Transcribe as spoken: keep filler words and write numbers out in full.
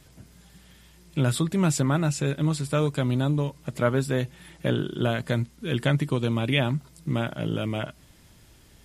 En las últimas semanas eh, hemos estado caminando a través de el, la, el cántico de María, ma, la, ma,